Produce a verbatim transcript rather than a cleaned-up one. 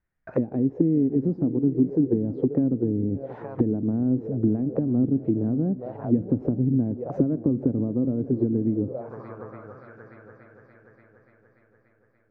A a ese esos sabores dulces de azúcar de de la más blanca, más refinada, y hasta saben a sabe a conservador, a veces yo le digo.